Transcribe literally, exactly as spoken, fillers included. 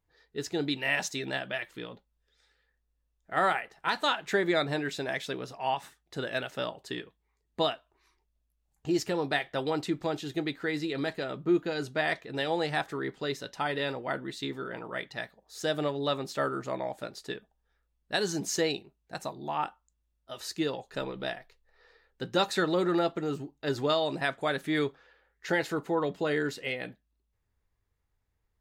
It's going to be nasty in that backfield. All right. I thought TreVeyon Henderson actually was off to the N F L too, but he's coming back. The one two punch is going to be crazy. Emeka Egbuka is back, and they only have to replace a tight end, a wide receiver, and a right tackle. seven of eleven starters on offense too. That is insane. That's a lot of skill coming back. The Ducks are loading up in as, as well and have quite a few transfer portal players, and